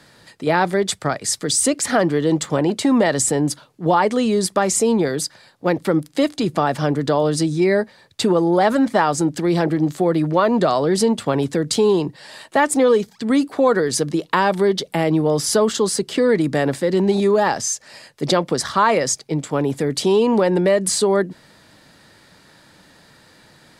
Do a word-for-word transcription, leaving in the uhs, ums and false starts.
The average price for six hundred twenty-two medicines widely used by seniors went from five thousand five hundred dollars a year to eleven thousand three hundred forty-one dollars in twenty thirteen. That's nearly three-quarters of the average annual Social Security benefit in the U S. The jump was highest in twenty thirteen when the meds soared